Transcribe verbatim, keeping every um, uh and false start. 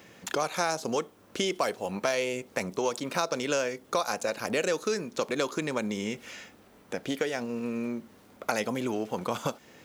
ก็ถ้าสมมติพี่ปล่อยผมไปแต่งตัวกินข้าวตอนนี้เลยก็อาจจะถ่ายได้เร็วขึ้นจบได้เร็วขึ้นในวันนี้แต่พี่ก็ยังอะไรก็ไม่รู้ผมก็